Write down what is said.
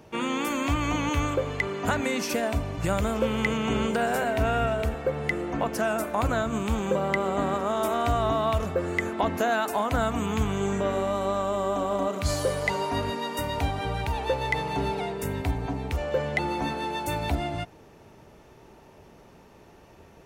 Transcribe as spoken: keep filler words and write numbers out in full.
Hamisha yonimda ota onam bor, ota onam bor.